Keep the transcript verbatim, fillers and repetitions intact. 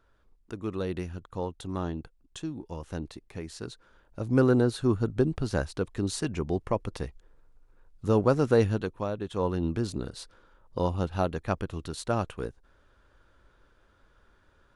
The good lady had called to mind two authentic cases of milliners who had been possessed of considerable property, though whether they had acquired it all in business, or had had a capital to start with,